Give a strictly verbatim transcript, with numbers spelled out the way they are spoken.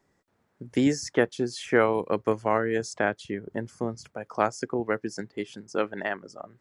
These sketches show a Bavaria statue influenced by classical representations of an Amazon.